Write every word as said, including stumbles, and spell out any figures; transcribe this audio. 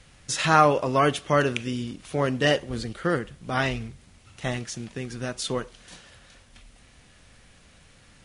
how a large part of the foreign debt was incurred, buying tanks and things of that sort.